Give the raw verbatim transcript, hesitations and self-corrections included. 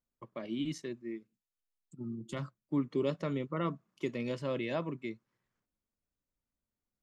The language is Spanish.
los países, de de muchas culturas también para que tenga esa variedad, porque